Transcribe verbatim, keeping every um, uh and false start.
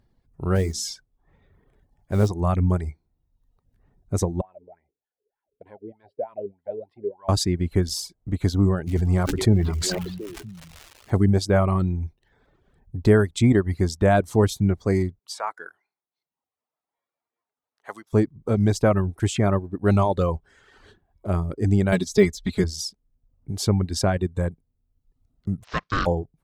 race. And that's a lot of money. That's a lot of money. But have we missed out on Valentino Rossi because because we weren't given the opportunities? Have we missed out on Derek Jeter because dad forced him to play soccer? Have we played, uh, missed out on Cristiano Ronaldo uh, in the United States because someone decided that football